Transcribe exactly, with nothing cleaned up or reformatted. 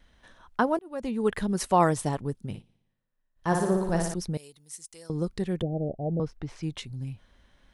I wonder whether you would come as far as that with me." As the request was made, Missus Dale looked at her daughter almost beseechingly.